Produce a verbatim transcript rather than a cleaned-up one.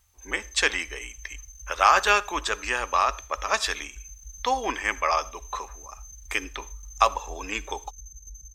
में चली गई थी। राजा को जब यह बात पता चली तो उन्हें बड़ा दुख हुआ, किंतु अब होनी को